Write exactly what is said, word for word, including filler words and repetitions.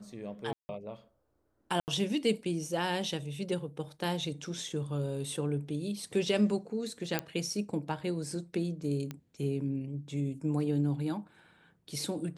C'est un peu par hasard. Alors, j'ai vu des paysages, j'avais vu des reportages et tout sur, euh, sur le pays. Ce que j'aime beaucoup, ce que j'apprécie comparé aux autres pays des, des, hum, du, du Moyen-Orient, qui sont